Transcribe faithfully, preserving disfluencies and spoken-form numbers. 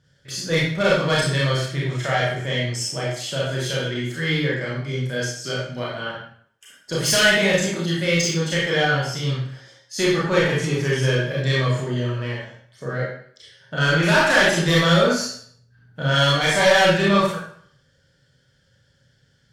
They put up a bunch of demos for people to try for things like stuff they showed at E three or Come Game Fest stuff and whatnot. So if you saw anything that tickled your fancy, go check it out on Steam super quick and see if there's a, a demo for you on there for it. Um, because I've tried some demos. Um, I tried out a demo for